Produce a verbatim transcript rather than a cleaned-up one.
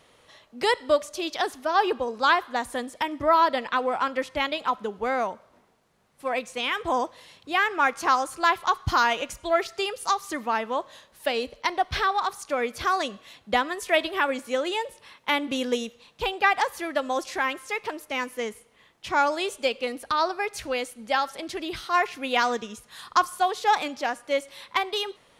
Good books teach us valuable life lessons and broaden our understanding of the world. For example, Yann Martel's Life of Pi explores themes of survival, faith, and the power of storytelling, demonstrating how resilience and belief can guide us through the most trying circumstances. Charles Dickens' Oliver Twist delves into the harsh realities of social injustice and the